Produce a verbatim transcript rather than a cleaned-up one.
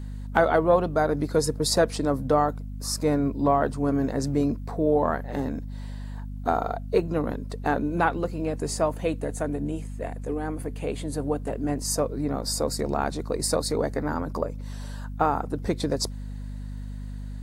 I, I wrote about it because the perception of dark-skinned, large women as being poor and uh, ignorant, and not looking at the self-hate that's underneath that, the ramifications of what that meant, so you know, sociologically, socioeconomically, uh, the picture that's